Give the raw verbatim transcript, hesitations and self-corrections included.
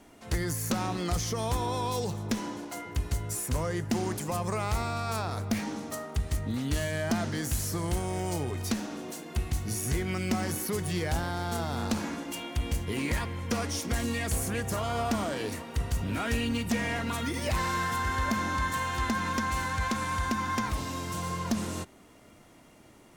Ты сам нашел свой путь во враг, не обессудь, земной судья. Я точно не святой, но и не демон я.